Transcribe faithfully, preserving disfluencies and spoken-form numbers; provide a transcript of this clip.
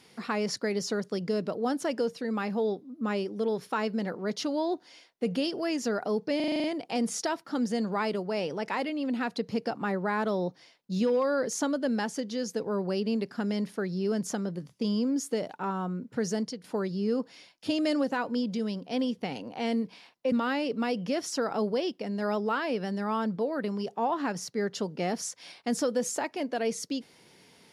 highest, greatest earthly good. But once I go through my whole, my little five minute ritual, the gateways are open and stuff comes in right away. Like I didn't even have to pick up my rattle. Your, some of the messages that were waiting to come in for you and some of the themes that um, presented for you came in without me doing anything. And, and my, my gifts are awake and they're alive and they're on board, and we all have spiritual gifts. And so the second that I speak